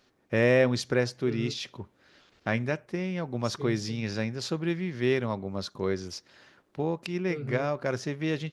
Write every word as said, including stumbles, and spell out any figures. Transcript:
É um expresso Uhum. turístico. Ainda tem algumas Sim, sim. coisinhas, ainda sobreviveram algumas coisas. Pô, que Uhum. legal, cara. Você vê, a gente